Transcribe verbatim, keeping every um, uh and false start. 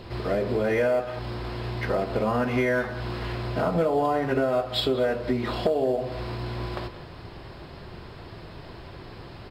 right way up, drop it on here. Now I'm going to line it up so that the hole